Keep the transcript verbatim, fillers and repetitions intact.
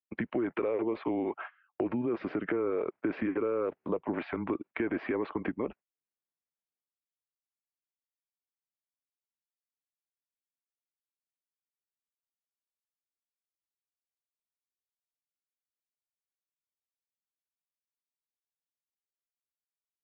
tipo de trabas o, o dudas acerca de si era la profesión que deseabas continuar?